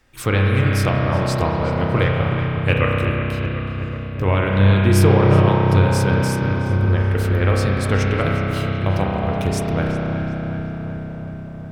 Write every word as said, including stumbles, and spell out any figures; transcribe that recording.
Foreningen savnet alle standard med kollega Edvard Grieg. Det var under disse årene at Svendsen komponerte flere av sine største verk, blant annet orkesterverk.